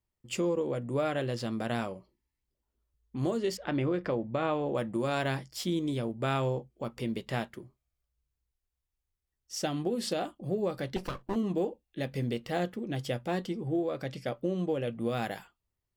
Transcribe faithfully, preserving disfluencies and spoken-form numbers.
mchoro wa duara la zambarau. Moses ameweka ubao wa duara chini ya ubao wa pembe tatu. Sambusa huwa katika umbo la pembe tatu na chapati huwa katika umbo la duara.